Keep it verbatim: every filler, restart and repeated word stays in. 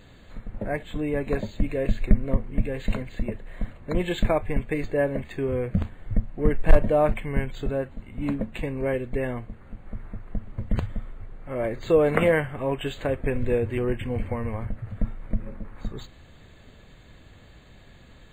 Actually, I guess you guys can no, you guys can't see it. Let me just copy and paste that into a WordPad document so that you can write it down. Alright, so in here I'll just type in the the original formula. So